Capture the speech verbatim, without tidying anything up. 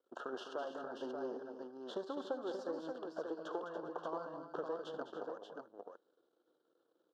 First Dragon of the Year. She has also received a Victorian Crime Prevention Award.